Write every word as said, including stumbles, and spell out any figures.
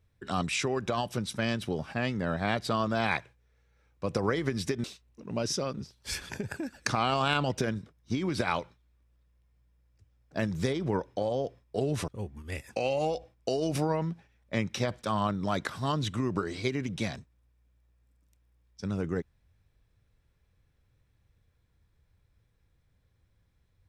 I'm sure Dolphins fans will hang their hats on that. But the Ravens didn't. One of my sons, Kyle Hamilton, he was out. And they were all over. Oh, man. All over him and kept on like Hans Gruber. He hit it again. It's another great.